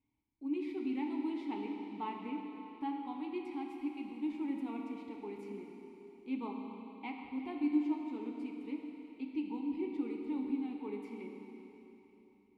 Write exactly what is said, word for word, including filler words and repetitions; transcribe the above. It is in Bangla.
উনিশশো বিরানব্বই সালে বারদে তার কমেডি ছাঁচ থেকে দূরে সরে যাওয়ার চেষ্টা করেছিলেন এবং এক হোতা বিদূষক চলচ্চিত্রে একটি গম্ভীর চরিত্রে অভিনয় করেছিলেন।